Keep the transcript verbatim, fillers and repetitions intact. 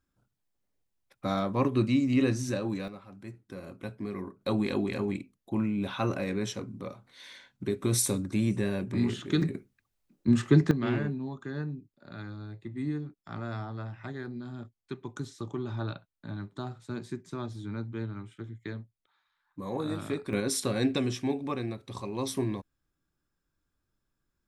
فبرضه دي دي لذيذة قوي. انا حبيت بلاك ميرور قوي قوي قوي. كل حلقة يا باشا ب- بقصة جديدة ب... مشكلة ب... مشكلتي معاه إن مم. هو كان آه كبير على على حاجة إنها بتبقى قصة كل حلقة، يعني بتاع س- ست سبع سيزونات باين، أنا مش فاكر كام. ما هو دي آه الفكرة يا اسطى، انت مش مجبر انك تخلصه النهاردة.